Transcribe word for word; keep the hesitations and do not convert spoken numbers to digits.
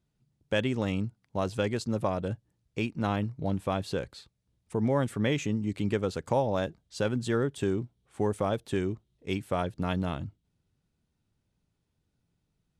Betty Lane, Las Vegas, Nevada, eight nine one five six. For more information, you can give us a call at seven zero two, four five two, eight five nine nine.